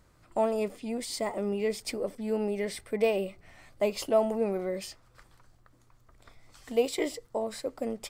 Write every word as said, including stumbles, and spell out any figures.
only a few centimeters to a few meters per day, like slow-moving rivers. Glaciers also contain